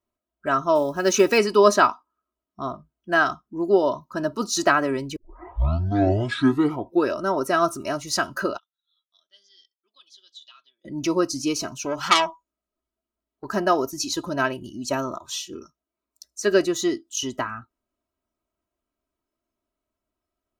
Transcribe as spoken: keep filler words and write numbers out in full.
然后他的学费是多少？哦，那如果可能不直达的人就哦，学费好贵哦，那我这样要怎么样去上课啊？但是如果你是个直达的人，你就会直接想说，好，我看到我自己是昆达里尼瑜伽的老师了，这个就是直达。